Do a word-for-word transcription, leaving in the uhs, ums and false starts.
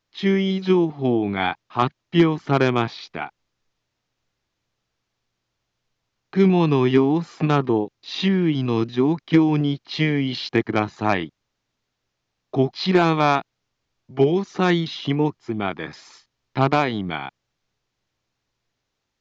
注意情報が発表されました。雲の様子など周囲の状況に注意してください。こちらは防災下妻です。ただいま。